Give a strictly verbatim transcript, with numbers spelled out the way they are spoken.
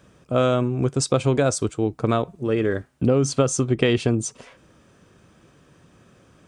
um, with a special guest, which will come out later. No specifications.